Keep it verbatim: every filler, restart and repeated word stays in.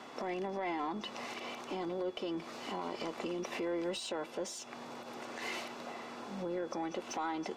brain around and looking uh, at the inferior surface, we are going to find